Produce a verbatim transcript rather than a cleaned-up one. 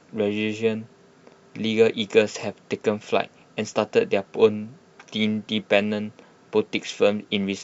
legal eagles have taken flight and started their own independent boutique firms in recent